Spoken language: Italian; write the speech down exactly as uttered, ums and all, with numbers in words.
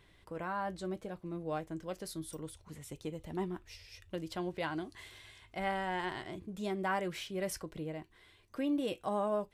coraggio, mettila come vuoi, tante volte sono solo scuse, se chiedete a me, ma shh, lo diciamo piano, eh, di andare, uscire e scoprire. Quindi ho